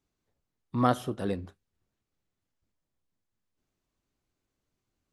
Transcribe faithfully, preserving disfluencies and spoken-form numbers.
más su talento.